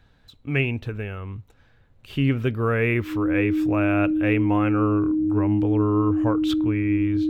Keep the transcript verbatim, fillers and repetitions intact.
mean to them. Key of the grave for A flat, A minor, grumbler, heart squeeze,